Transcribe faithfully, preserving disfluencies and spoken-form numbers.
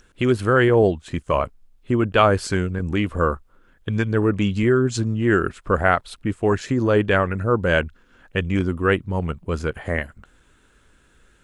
He was very old, she thought. He would die soon and leave her, and then there would be years and years, perhaps, before she lay down in her bed and knew the great moment was at hand.